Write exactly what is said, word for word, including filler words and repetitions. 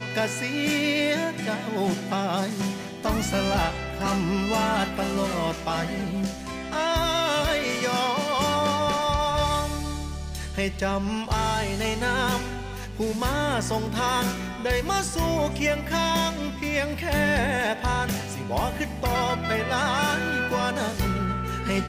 กะเสียเจ้าไปต้องสละคำว่าตลอดไปอ้ายยอมให้จำอ้ายในน้ำผู้มาส่งทางได้มาสู้เคียงข้างเพียงแค่ผ่านสิบอกคือตอบไปหลายกว่านั้นให้